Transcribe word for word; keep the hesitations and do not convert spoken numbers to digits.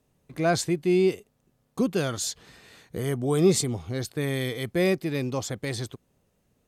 Clash City Cutters. Eh, buenísimo este E P, tienen dos E Pes estupendos.